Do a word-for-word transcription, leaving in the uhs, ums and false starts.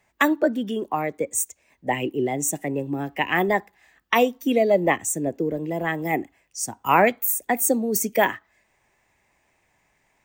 ang pagiging artist dahil ilan sa kanyang mga kaanak ay kilala na sa naturang larangan, sa arts at sa musika.